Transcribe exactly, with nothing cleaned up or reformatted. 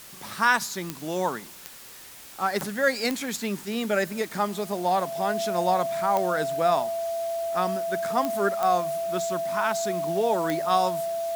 passing glory. Uh, it's a very interesting theme, but I think it comes with a lot of punch and a lot of power as well. Um, the comfort of the surpassing glory of